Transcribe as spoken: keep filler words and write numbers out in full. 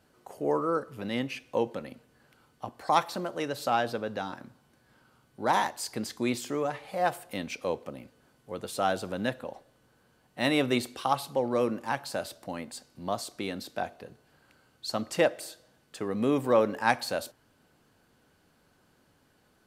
quarter of an inch opening, approximately the size of a dime. Rats can squeeze through a half inch opening, or the size of a nickel. Any of these possible rodent access points must be inspected. Some tips to remove rodent access.